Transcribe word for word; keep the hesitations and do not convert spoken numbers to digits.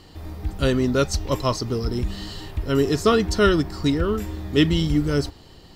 I mean, that's a possibility. I mean, it's not entirely clear. Maybe you guys